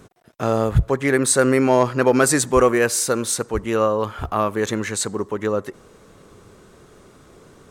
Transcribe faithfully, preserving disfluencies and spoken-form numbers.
Podílím se mimo, nebo mezisborově jsem se podílel a věřím, že se budu podílet